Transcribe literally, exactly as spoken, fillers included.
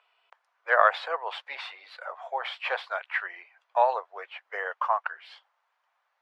There are several species of horse chestnut tree, all of which bear conkers.